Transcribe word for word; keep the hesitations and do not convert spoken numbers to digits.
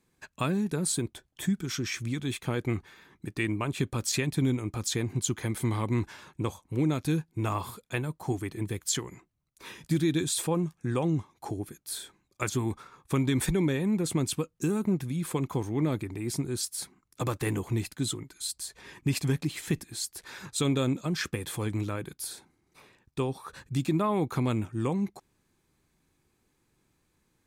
All das sind typische Schwierigkeiten, mit denen manche Patientinnen und Patienten zu kämpfen haben, noch Monate nach einer Covid-Infektion. Die Rede ist von Long-Covid, also von dem Phänomen, dass man zwar irgendwie von Corona genesen ist, aber dennoch nicht gesund ist, nicht wirklich fit ist, sondern an Spätfolgen leidet. Doch wie genau kann man Long-Covid